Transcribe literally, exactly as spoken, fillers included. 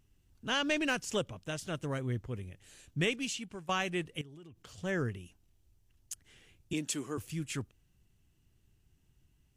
Nah, maybe not slip up. That's not the right way of putting it. Maybe she provided a little clarity into her future